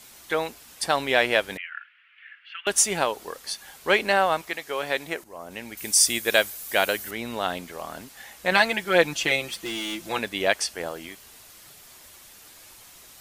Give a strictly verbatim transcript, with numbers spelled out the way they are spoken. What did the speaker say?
don't tell me I have an error. So let's see how it works. Right now I'm going to go ahead and hit run, and we can see that I've got a green line drawn. And I'm going to go ahead and change the one of the x value